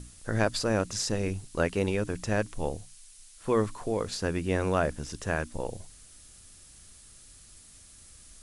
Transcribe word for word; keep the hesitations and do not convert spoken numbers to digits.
Perhaps I ought to say, like any other tadpole, for of course I began life as a tadpole.